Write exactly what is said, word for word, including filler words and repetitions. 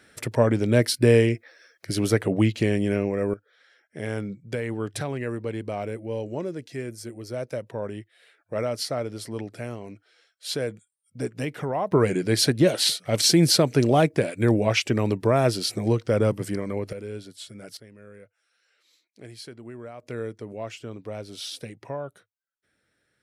after party the next day because it was like a weekend, you know, whatever. And they were telling everybody about it. Well, one of the kids that was at that party right outside of this little town said that they corroborated. They said, yes, I've seen something like that near Washington on the Brazos. Now look that up if you don't know what that is. It's in that same area. And he said that we were out there at the Washington on the Brazos State Park.